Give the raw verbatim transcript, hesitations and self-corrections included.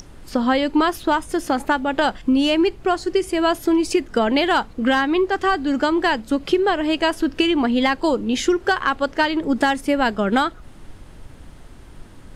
सहयोगमा स्वास्थ्य संस्थाबाट नियमित प्रसूति सेवा सुनिश्चित गर्ने र ग्रामीण तथा दुर्गमका जोखिममा रहेका सुत्केरी महिलाको निशुल्क आपतकालीन उद्धार सेवा गर्न